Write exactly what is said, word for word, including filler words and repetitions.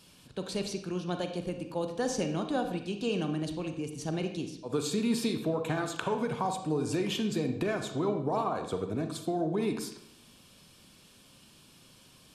Εκτοξεύσει κρούσματα και θετικότητα σε Νότιο Αφρική και οι Ηνωμένες Πολιτείες της Αμερικής. The C D C forecasts COVID hospitalizations and deaths will rise over the next four weeks.